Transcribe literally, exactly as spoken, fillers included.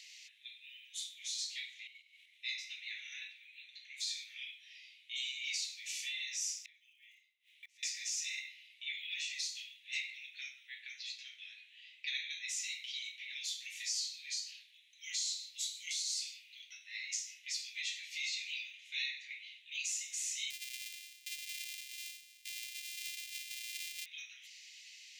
os cursos que eu vi dentro da minha área, do meu âmbito profissional, e isso me fez evoluir, me fez crescer, e hoje estou recolocado no mercado de trabalho. Quero agradecer a equipe, aos professores, o curso, os cursos são nota dez, principalmente o que eu fiz de Lean Manufacturing, Lean Six Sigma.